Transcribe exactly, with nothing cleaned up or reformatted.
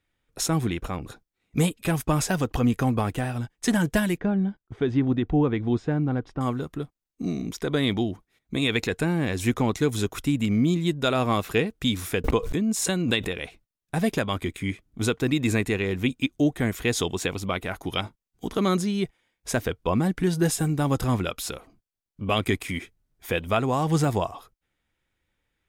sans vous les prendre. Mais quand vous pensez à votre premier compte bancaire, tu sais, dans le temps à l'école, là, vous faisiez vos dépôts avec vos scènes dans la petite enveloppe, là. Hum, c'était bien beau. Mais avec le temps, ce vieux compte-là vous a coûté des milliers de dollars en frais, puis vous ne faites pas une scène d'intérêt. Avec la Banque Q, vous obtenez des intérêts élevés et aucun frais sur vos services bancaires courants. Autrement dit, ça fait pas mal plus de scènes dans votre enveloppe, ça. Banque Q, faites valoir vos avoirs.